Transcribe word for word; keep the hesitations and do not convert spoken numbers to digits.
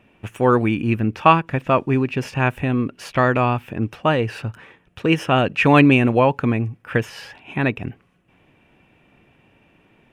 before we even talk, I thought we would just have him start off and play. So please uh, join me in welcoming Chris Hannigan.